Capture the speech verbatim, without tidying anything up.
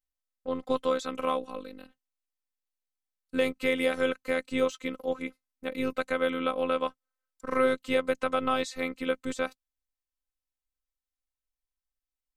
On kotoisan rauhallinen. Lenkkeilijä hölkkää kioskin ohi ja iltakävelyllä oleva, röökiä vetävä naishenkilö pysähtyy.